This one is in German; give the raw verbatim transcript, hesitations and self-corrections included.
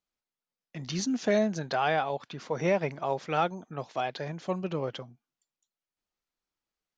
In diesen Fällen sind daher auch die vorherigen Auflagen noch weiterhin von Bedeutung.